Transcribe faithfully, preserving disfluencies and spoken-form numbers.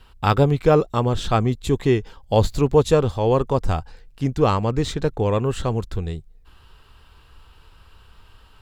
আগামীকাল আমার স্বামীর চোখে অস্ত্রোপচার হওয়ার কথা কিন্তু আমাদের সেটা করানোর সামর্থ্য নেই।